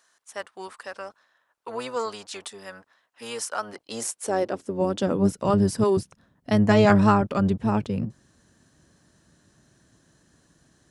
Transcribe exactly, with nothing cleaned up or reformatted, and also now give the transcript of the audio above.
said Wolfcattle. "We will lead you to him. He is on the east side of the water with all his host, and they are hard on departing."